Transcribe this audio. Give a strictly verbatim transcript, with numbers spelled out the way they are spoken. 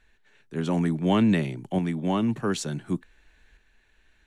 There's only one name, only one person who